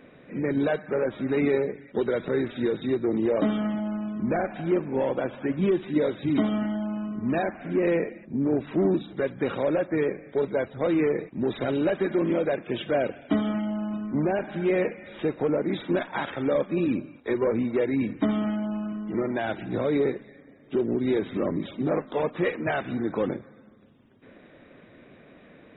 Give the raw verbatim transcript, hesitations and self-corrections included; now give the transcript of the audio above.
ملت به وسیله قدرت‌های سیاسی دنیا نفی وابستگی سیاسی، نفی نفوذ و دخالت قدرت‌های مسلط دنیا در کشور، نفی سکولاریسم اخلاقی، اباحیگری، اینا نفی‌های جمهوری اسلامی است. اینا رو قاطع نفی میکنه.